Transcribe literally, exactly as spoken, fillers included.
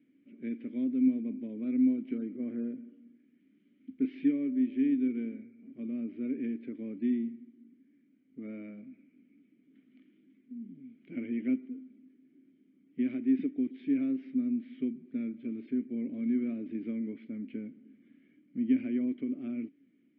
اعتقاد ما و باور ما جایگاه بسیار ویژه‌ای داره، حالا از نظر اعتقادی و در حقیقت یه حدیث قدسی هست. من صبح در جلسه قرآنی به عزیزان گفتم که میگه حیات الارض